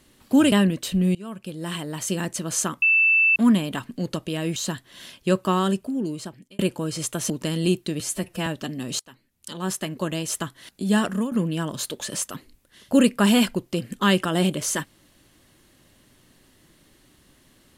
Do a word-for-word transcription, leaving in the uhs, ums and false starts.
Kuuri käynyt New Yorkin lähellä sijaitsevassa Oneida-utopiayssä, joka oli kuuluisa erikoisista suuteen liittyvistä käytännöistä, lastenkodeista ja rodun jalostuksesta. Kurikka hehkutti Aika-lehdessä: